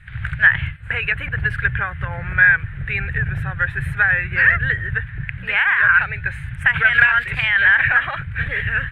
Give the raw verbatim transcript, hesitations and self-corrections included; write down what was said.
Nej. Peg, jag tänkte att vi skulle prata om eh, din U S A versus Sverige-liv. Mm. Yeah. Jag kan inte... Så Hannah Montana.